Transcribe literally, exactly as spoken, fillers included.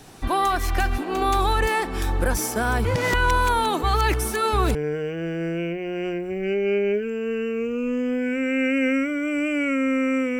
Любовь, как в море, бросаю волоксу.